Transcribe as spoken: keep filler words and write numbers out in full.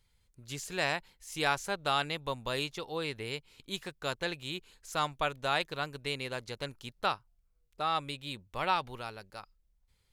जिसलै सियासतदान ने बंबई च होए दे इक कतल गी सांप्रदायिक रंग देने दा जतन कीता तां मिगी बड़ा बुरा लग्गा।